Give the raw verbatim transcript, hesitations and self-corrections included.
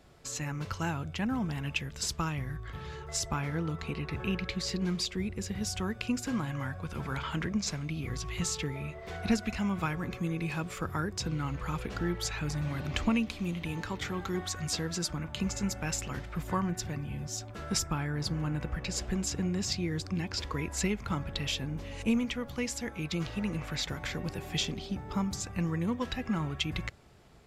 Sam McLeod, General Manager of the Spire. The Spire, located at eighty-two Sydenham Street, is a historic Kingston landmark with over one hundred seventy years of history. It has become a vibrant community hub for arts and non-profit groups, housing more than twenty community and cultural groups, and serves as one of Kingston's best large performance venues. The Spire is one of the participants in this year's Next Great Save competition, aiming to replace their aging heating infrastructure with efficient heat pumps and renewable technology to